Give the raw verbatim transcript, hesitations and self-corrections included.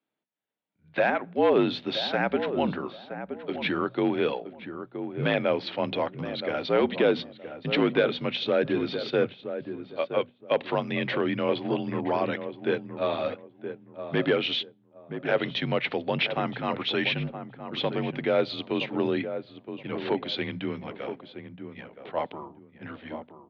That was the that Savage was Wonder the Savage of Wonder Jericho Hill. Of Jericho Hill. Man, that was fun talking Man, to those guys. I hope you guys enjoyed that as much as I did. As I said, uh, up, up front in the intro, you know, I was a little neurotic that uh, maybe I was just maybe having too much of a lunchtime conversation or something with the guys as opposed to really, you know, focusing and doing like a you know, proper interview.